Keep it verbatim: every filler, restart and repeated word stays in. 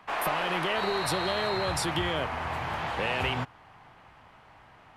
Finding Edwards-Helaire once again. And he